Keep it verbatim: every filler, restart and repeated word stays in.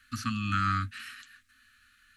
حصل